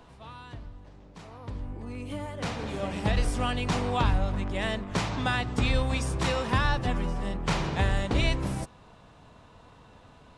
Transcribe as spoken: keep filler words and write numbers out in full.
Your head is running wild again, my dear. We still have everything, and it's